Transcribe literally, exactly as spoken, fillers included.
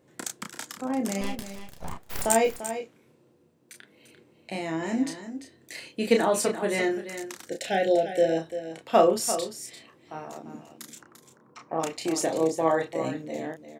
Bye, Meg. Side, side. And, and you can also, you can put, also in put in the title of the, the post. post. Um, I like to use that little bar thing there.